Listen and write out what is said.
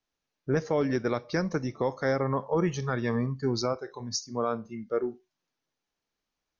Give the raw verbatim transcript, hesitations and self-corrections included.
Le foglie della pianta di coca erano originariamente usate come stimolanti in Perù.